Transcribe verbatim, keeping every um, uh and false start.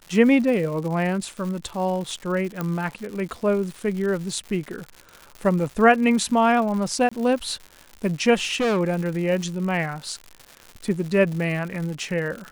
Jimmie Dale glanced from the tall, straight, immaculately clothed figure of the speaker, from the threatening smile on the set lips that just showed under the edge of the mask, to the dead man in the chair.